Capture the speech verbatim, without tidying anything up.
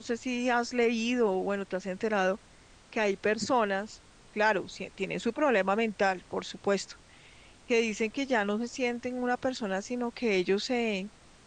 sé si has leído o bueno, te has enterado que hay personas, claro, sí, tienen su problema mental, por supuesto, que dicen que ya no se sienten una persona, sino que ellos se,